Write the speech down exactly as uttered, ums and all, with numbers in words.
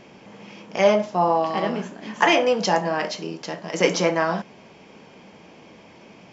And for Adam is nice. I like the name Jana actually. Jana. It's like Jenna.